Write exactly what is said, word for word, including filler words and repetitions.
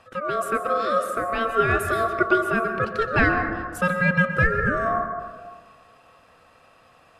Também sobre isso, mas eu assim fico pensando por que não? Ser humano é tão